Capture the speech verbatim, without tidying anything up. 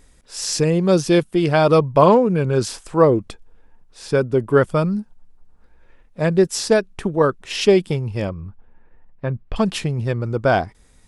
"Same as if he had a bone in his throat," said the Gryphon. And it set to work shaking him and punching him in the back.